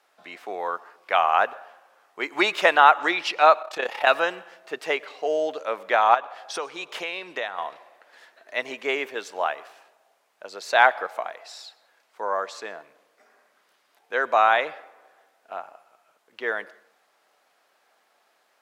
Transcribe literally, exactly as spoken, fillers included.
before God. We, we cannot reach up to heaven to take hold of God. So he came down and he gave his life as a sacrifice for our sin, thereby uh, guaranteeing